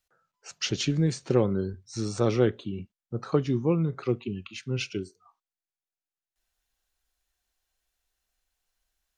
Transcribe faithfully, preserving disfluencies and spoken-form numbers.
"Z przeciwnej strony, z-za rzeki, nadchodził wolnym krokiem jakiś mężczyzna."